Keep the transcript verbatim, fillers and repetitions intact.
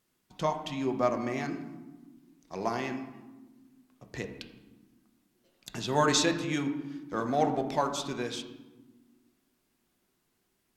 to talk to you about a man, a lion, a pit. As I've already said to you, there are multiple parts to this.